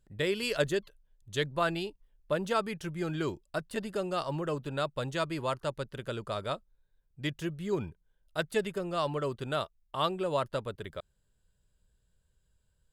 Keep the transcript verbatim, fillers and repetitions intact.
Daily Ajit, Jagbani, Punjabi ట్రిబ్యూన్లు అత్యధికంగా అమ్ముడవుతున్న పంజాబీ వార్తాపత్రికలు కాగా, ది ట్రిబ్యూన్ అత్యధికంగా అమ్ముడవుతున్న ఆంగ్ల వార్తాపత్రిక.